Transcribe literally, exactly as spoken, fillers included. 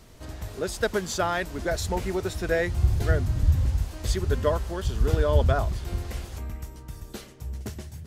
Let's step inside. We've got Smokey with us today. We're going to see what the Dark Horse is really all about.